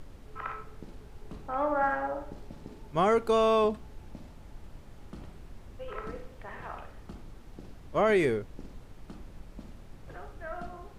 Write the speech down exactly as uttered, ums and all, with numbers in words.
Hello. Marco. Wait, where's the house? Where are you?